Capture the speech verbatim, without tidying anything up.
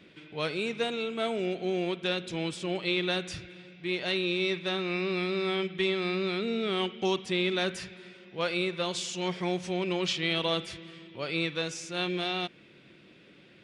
وإذا الموءودة سئلت بأي ذنب قتلت وإذا الصحف نشرت وإذا السماء